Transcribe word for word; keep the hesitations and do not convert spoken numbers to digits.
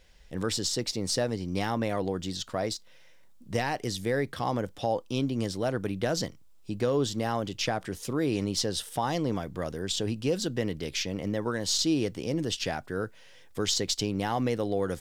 in verses sixteen and seventeen, now may our Lord Jesus Christ. That is very common of Paul ending his letter, but he doesn't. He goes now into chapter three and he says, finally, my brothers. So he gives a benediction, and then we're going to see at the end of this chapter, verse sixteen, now may the Lord of